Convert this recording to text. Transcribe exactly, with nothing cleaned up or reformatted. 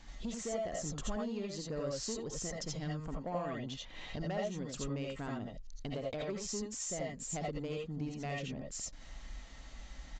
He said that some twenty years ago a suit was sent to him from Orange, and measurements were made from it, and that every suit since had been made from these measurements.